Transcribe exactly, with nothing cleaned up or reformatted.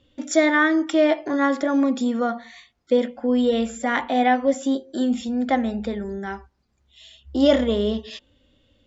C'era anche un altro motivo per cui essa era così infinitamente lunga. Il re